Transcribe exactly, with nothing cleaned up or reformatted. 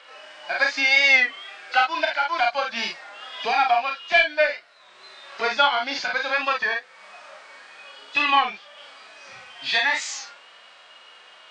Apesi kabunda kabunda podi. Toana bango tembe. Président Amis, ça peut se même voter. Tout le monde. Jeunesse.